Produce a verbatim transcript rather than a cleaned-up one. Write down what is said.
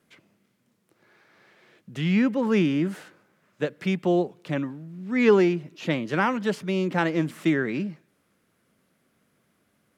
Do you believe that people can really change? And I don't just mean kind of in theory.